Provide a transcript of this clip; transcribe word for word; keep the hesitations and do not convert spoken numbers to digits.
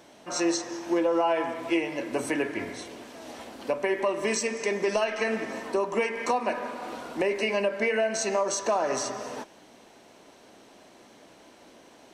will arrive in the Philippines. The papal visit can be likened to a great comet making an appearance in our skies